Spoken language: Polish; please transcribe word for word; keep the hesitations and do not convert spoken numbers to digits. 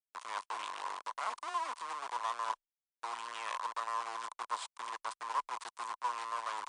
natomiast o linię autoparku, no to wybudowano tą linię odbanowaną w dwa tysiące dziewiętnastym roku, jest to zupełnie nowa